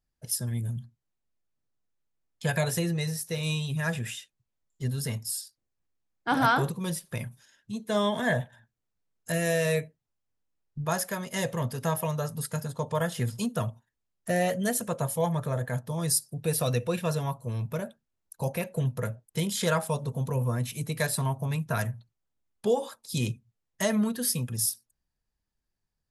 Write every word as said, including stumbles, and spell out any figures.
se eu não me engano. Que a cada seis meses tem reajuste de duzentos de Aham. acordo com o meu desempenho. Então, é, é, basicamente, é, pronto, eu estava falando das- dos cartões corporativos. Então, é, nessa plataforma, Clara Cartões, o pessoal, depois de fazer uma compra, qualquer compra, tem que tirar foto do comprovante e tem que adicionar um comentário. Por quê? É muito simples.